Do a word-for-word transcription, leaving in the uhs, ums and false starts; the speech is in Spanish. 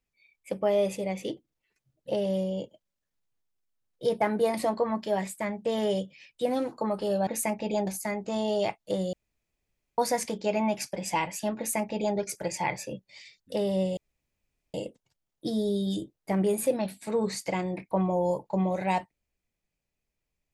se puede decir así. Eh, y también son como que bastante, tienen como que están queriendo bastante eh, cosas que quieren expresar, siempre están queriendo expresarse. Eh, y también se me frustran como, como rap